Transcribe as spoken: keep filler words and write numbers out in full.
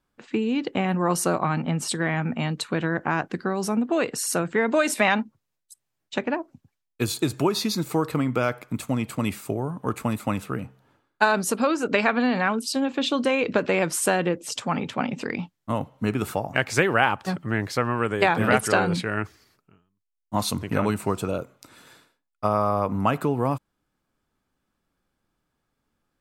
feed, and we're also on Instagram and Twitter at The Girls on the Boys. So if you're a Boys fan, check it out. Is is Boys season four coming back in twenty twenty-four or twenty twenty-three? Um, suppose that they haven't announced an official date, but they have said it's twenty twenty-three. Oh, maybe the fall. Yeah, because they wrapped. Yeah. I mean, because I remember they, yeah, they wrapped earlier this year. Awesome. Yeah, I'm looking forward to that. Uh, Michael Roth.